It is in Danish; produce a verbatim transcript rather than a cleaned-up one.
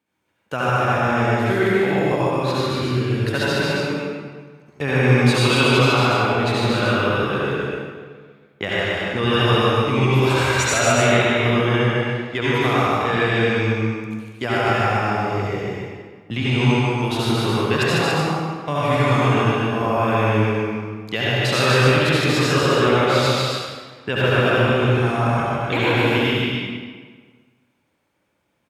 der er født overvokset i Christian, øh, som så har ligesom været, ja, noget jeg havde imod fra starten af, noget hjemmefra. Jeg er lige nu bosat på Vesthavn og hygger mig, og ja, så er jeg virkelig interesseret i det også. Derfor er jeg